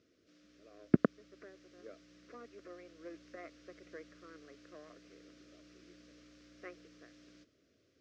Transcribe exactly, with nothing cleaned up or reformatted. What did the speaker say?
Hello. Mister President? Yeah. Roger Marine route back Secretary Conley called you. Thank you, sir.